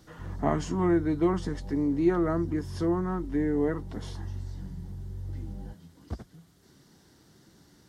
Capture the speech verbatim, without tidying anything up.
A su alrededor se extendía la amplia zona de huertas.